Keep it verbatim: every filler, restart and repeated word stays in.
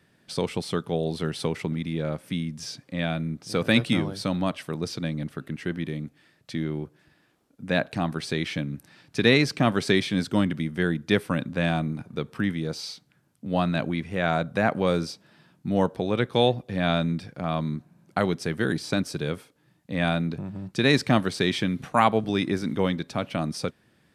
social circles or social media feeds. And so yeah, thank definitely. you so much for listening and for contributing to that conversation. Today's conversation is going to be very different than the previous one that we've had. That was more political and um, I would say very sensitive. And mm-hmm. today's conversation probably isn't going to touch on such